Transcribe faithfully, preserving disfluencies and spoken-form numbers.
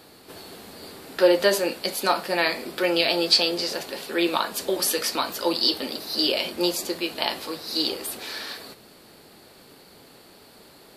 but it doesn't, it's not going to bring you any changes after three months or six months or even a year. It needs to be there for years.